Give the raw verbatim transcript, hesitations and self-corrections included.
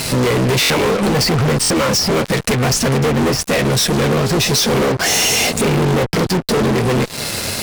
diciamo la sicurezza massima, perché basta vedere l'esterno, sulle ruote ci sono il protettore di quelle